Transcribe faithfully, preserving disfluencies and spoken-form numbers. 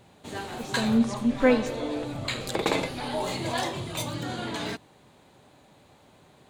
His names be praised.